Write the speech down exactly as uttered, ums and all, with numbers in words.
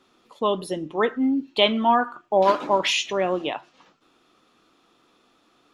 Clubs in Britain, Denmark or Australia.